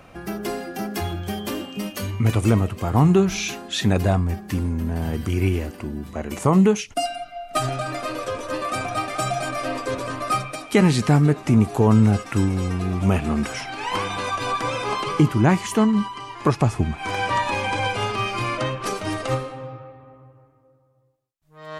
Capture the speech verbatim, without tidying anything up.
Με το βλέμμα του παρόντος συναντάμε την εμπειρία του παρελθόντος και αναζητάμε την εικόνα του μέλλοντος. Ή τουλάχιστον προσπαθούμε.